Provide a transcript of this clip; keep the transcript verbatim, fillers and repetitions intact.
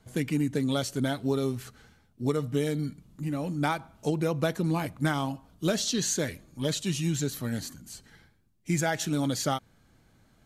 I think anything less than that would have would have been, you know, not Odell Beckham-like. Now, let's just say, let's just use this for instance. He's actually on the side.